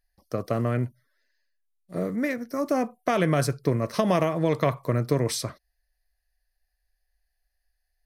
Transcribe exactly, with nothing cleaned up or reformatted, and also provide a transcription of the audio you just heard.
Tota noin, ota päällimmäiset tunnat. Hamara Vol kaksi Turussa.